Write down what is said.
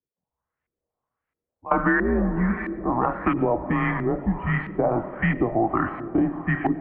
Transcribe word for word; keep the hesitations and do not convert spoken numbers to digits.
Liberian youth arrested while fleeing refugee status visa holders face deportation.